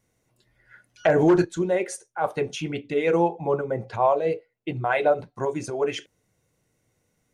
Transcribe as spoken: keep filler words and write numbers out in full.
Er wurde zunächst auf dem Cimitero Monumentale in Mailand provisorisch